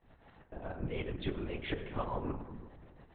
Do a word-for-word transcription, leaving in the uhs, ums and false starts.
uh, made into a makeshift home.